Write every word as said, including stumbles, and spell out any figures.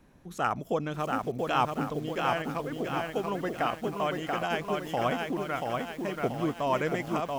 สามคนนะครับผมกราบคุณตรงนี้ก็ได้นะครับให้ผมก้มลงไปกราบคุณตอนนี้ก็ได้คุณขอให้คุณขอให้ผมอยู่ต่อได้ไหมครับ